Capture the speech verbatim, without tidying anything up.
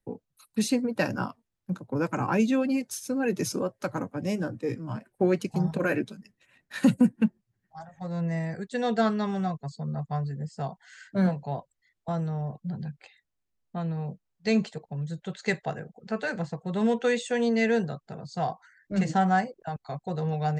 こう、確信みたいな、なんかこう、だから愛情に包まれて育ったからかね、なんて、まあ、好意的に捉えるとね。なるほどね。うちの旦那もなんかそんな感じでさ、うん、なんか、あの、なんだっけ。あの、電気とかもずっとつけっぱだよ。例えばさ、子供と一緒に寝るんだったらさ、消うん、さないなんか子供が寝